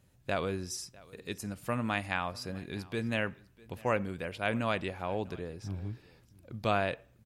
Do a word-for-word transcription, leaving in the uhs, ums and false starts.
that was, it's in the front of my house, and it was been there before I moved there, so I have no idea how old it is. Mm-hmm. But